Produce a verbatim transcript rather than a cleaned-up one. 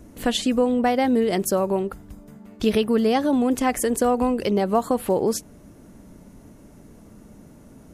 Verschiebungen bei der Müllentsorgung. Die reguläre Montagsentsorgung in der Woche vor Ostern